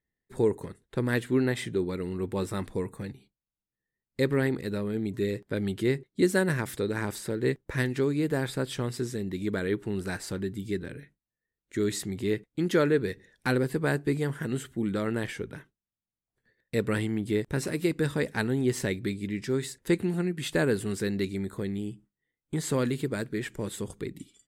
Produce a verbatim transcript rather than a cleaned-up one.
پر کن تا مجبور نشی دوباره اون رو بازم پر کنی. ابراهیم ادامه میده و میگه یه زن هفتاد و هفت ساله پنجاه و یک درصد شانس زندگی برای پانزده سال دیگه داره. جویس میگه این جالبه، البته باید بگم هنوز پولدار نشدم. ابراهیم میگه پس اگه بخوای الان یه سگ بگیری جویس، فکر میکنی بیشتر از اون زندگی میکنی؟ این سوالی که باید بهش پاسخ بدی.